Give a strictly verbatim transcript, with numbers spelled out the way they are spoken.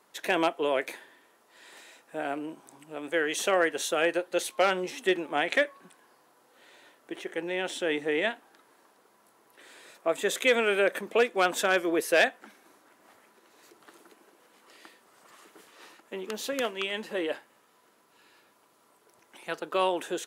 It's come up like. Um, I'm very sorry to say that the sponge didn't make it, but you can now see here I've just given it a complete once over with that, and you can see on the end here how the gold has